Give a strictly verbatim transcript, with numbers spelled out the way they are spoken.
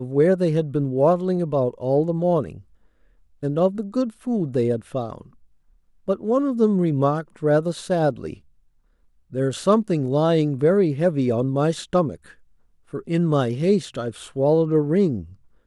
of where they had been waddling about all the morning, and of the good food they had found. But one of them remarked rather sadly, "There's something lying very heavy on my stomach, for in my haste I've swallowed a ring,